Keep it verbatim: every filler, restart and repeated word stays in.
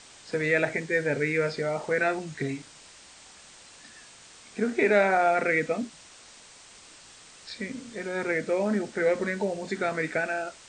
se veía la gente desde arriba hacia abajo, era un clip. Creo que era reggaetón. Sí, era de reggaetón y igual ponían como música americana